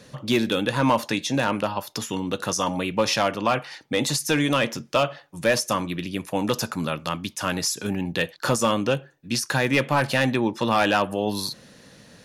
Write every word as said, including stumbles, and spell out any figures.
geri döndü. Hem hafta içinde hem de hafta sonunda kazanmayı başardılar. Manchester United da West Ham gibi ligin formda takımlarından bir tanesi önünde kazandı. Biz kaydı yaparken Liverpool hala Wolves